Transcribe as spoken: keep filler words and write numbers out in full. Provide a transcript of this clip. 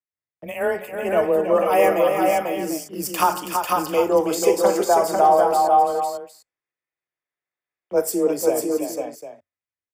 And Eric, you know, where, where I am, I am, he's, he's cocky. He's made over six hundred thousand dollars. Let's see what he says.